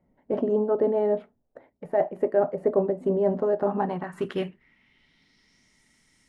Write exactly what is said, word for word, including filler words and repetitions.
es lindo tener esa- ese, co- ese convencimiento de todas maneras. Así que